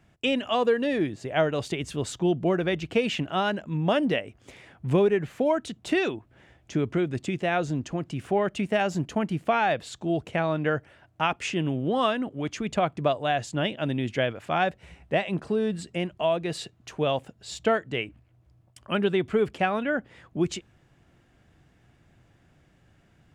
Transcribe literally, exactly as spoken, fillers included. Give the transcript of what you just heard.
In other news, the Iredell-Statesville School Board of Education on Monday voted four to two to approve the two thousand twenty-four two thousand twenty-five school calendar option one, which we talked about last night on the News Drive at five. That includes an August twelfth start date. Under the approved calendar, which